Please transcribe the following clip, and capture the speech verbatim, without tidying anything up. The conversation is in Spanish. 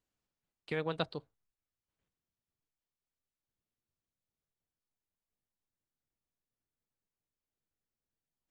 ¿Qué me cuentas tú?